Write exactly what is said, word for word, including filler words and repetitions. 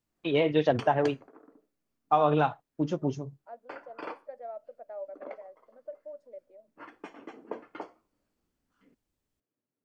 ये जो चलता है वही। अब अगला पूछो पूछो। अगला चलो, इसका जवाब तो पता होगा मेरे ख्याल से, मैं पर पूछ लेती हूँ।